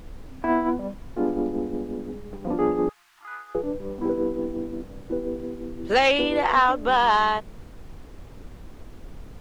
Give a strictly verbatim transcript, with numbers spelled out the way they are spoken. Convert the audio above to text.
Played out by